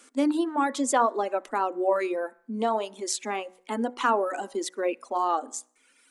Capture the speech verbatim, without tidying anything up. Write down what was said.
Then he marches out like a proud warrior, knowing his strength and the power of his great claws.